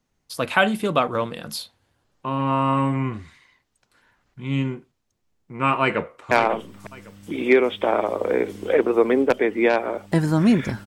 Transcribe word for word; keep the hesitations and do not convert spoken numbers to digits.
It's like, how do you feel about romance? Um, I mean, not like a, po- like a, εβδομήντα παιδιά εβδομήντα.